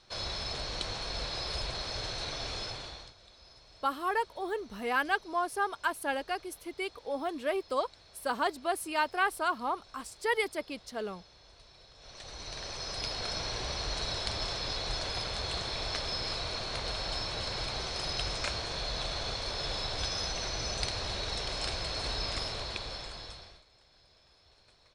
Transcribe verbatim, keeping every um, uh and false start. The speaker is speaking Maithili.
पहाड़क ओहन भयानक मौसम आ सड़कक स्थितिक ओहन रहितो सहज बस यात्रासँ हम आश्चर्यचकित छलहुँ।